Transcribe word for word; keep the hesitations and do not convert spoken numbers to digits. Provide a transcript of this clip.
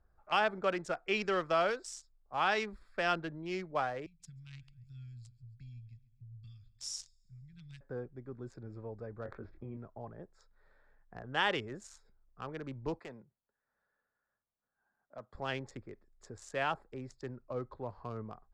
I haven't got into either of those. I've found a new way to make those big bucks. I'm going to let the, the good listeners of All Day Breakfast in on it. And that is, I'm going to be booking a plane ticket to southeastern Oklahoma.